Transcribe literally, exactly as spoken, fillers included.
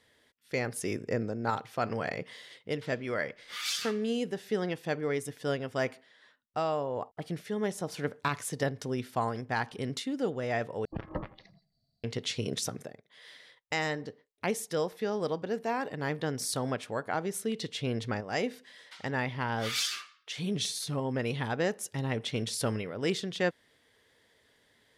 fancy in the not fun way in February. For me, the feeling of February is a feeling of like, oh, I can feel myself sort of accidentally falling back into the way I've always been to change something. And I still feel a little bit of that. And I've done so much work, obviously, to change my life. And I have changed so many habits and I've changed so many relationships.